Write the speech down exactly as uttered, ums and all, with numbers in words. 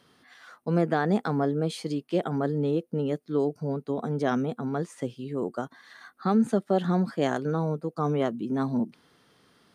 اور میدان عمل میں شریک عمل نیک نیت لوگ ہوں تو انجام عمل صحیح ہوگا۔ ہم سفر ہم خیال نہ ہوں تو کامیابی نہ ہوگی۔